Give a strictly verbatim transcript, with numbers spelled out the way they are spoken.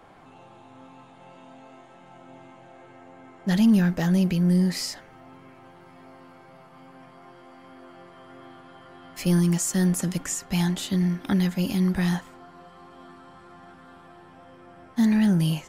letting your belly be loose, feeling a sense of expansion on every in-breath and release.